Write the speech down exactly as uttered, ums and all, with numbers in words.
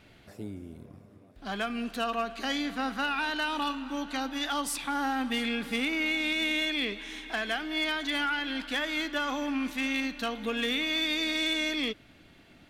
ألم تر كيف فعل ربك بأصحاب الفيل ألم يجعل كيدهم في تضليل